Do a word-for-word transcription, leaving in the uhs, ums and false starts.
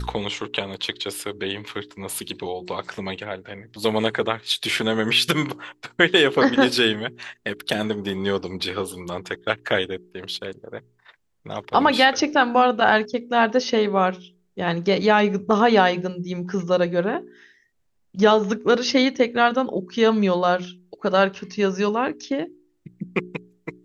konuşurken açıkçası beyin fırtınası gibi oldu, aklıma geldi. Hani bu zamana kadar hiç düşünememiştim böyle yapabileceğimi. Hep kendim dinliyordum cihazımdan tekrar kaydettiğim şeyleri. Ne yapalım Ama işte. gerçekten bu arada erkeklerde şey var. Yani ge- yaygın, daha yaygın diyeyim kızlara göre. Yazdıkları şeyi tekrardan okuyamıyorlar. O kadar kötü yazıyorlar ki.